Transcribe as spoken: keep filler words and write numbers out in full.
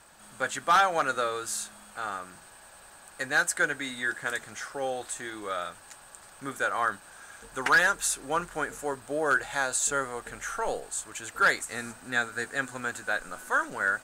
But you buy one of those, um, and that's going to be your kind of control to uh, move that arm. The Ramps one point four board has servo controls, which is great, and now that they've implemented that in the firmware,